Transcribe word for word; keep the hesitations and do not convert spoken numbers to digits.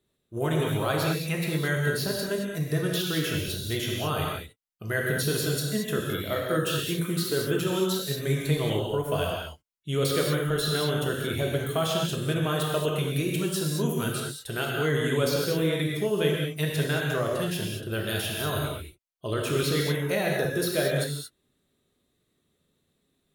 Warning of rising anti-American sentiment and demonstrations nationwide. American citizens in Turkey are urged to increase their vigilance and maintain a low profile. U S government personnel in Turkey have been cautioned to minimize public engagements and movements, to not wear U S-affiliated clothing, and to not draw attention to their nationality. Alert U S A would add that this guidance